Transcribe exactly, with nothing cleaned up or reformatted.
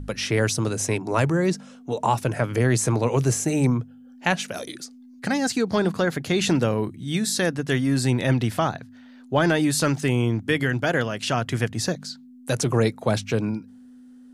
but share some of the same libraries will often have very similar or the same hash values. Can I ask you a point of clarification, though? You said that they're using M D five. Why not use something bigger and better like S H A two fifty-six? That's a great question.